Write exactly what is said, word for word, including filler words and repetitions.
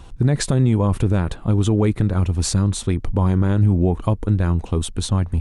The next I knew after that, I was awakened out of a sound sleep by a man who walked up and down close beside me.